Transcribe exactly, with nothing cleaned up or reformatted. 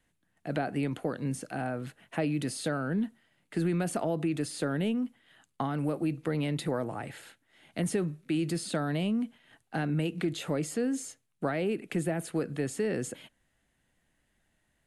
about the importance of how you discern, because we must all be discerning on what we bring into our life. And so be discerning, uh, make good choices, right? Because that's what this is.